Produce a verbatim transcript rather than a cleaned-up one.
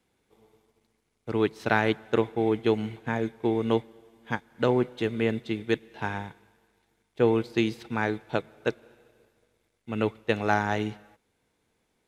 រួចស្រែកទ្រហូយំហៅគូនោះហាក់ដូចជាមានជីវិតថាចូលស៊ីស្មៅផឹកទឹកមនុស្សទាំងឡាយ